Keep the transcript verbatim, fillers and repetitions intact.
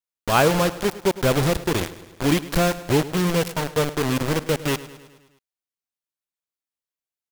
biomicroscope ব্যবহার করে পরীক্ষা রোগ নির্ণয় সংক্রান্ত নির্ভরতাকে